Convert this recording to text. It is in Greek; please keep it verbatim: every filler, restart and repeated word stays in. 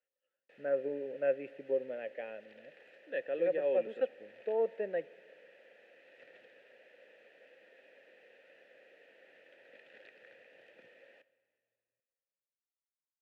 να, δου, να δεις τι μπορούμε να κάνουμε. Ναι, καλό για όλους, ας πούμε. Τότε να...